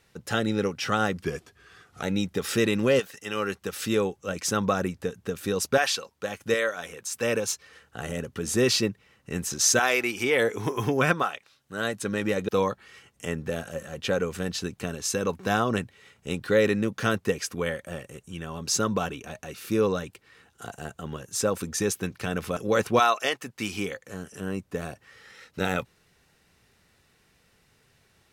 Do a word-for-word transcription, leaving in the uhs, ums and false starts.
a tiny little tribe that I need to fit in with in order to feel like somebody, to, to feel special. Back there, I had status, I had a position in society. Here, who am I? All right, so maybe I go door and uh, I, I try to eventually kind of settle down and, and create a new context where, uh, you know, I'm somebody. I, I feel like uh, I'm a self-existent kind of a worthwhile entity here. Uh, right? Uh, now,